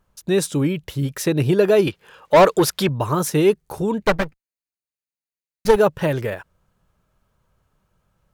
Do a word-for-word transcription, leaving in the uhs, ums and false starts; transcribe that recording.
उसने सुई ठीक से नहीं लगाई और उसकी बांह से खून टपक जगह फैल गया।